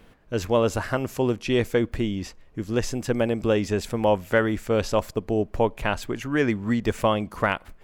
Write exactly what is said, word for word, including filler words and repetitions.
as well as a handful of G F O Ps who've listened to Men in Blazers from our very first Off the Ball podcast, which really redefined crap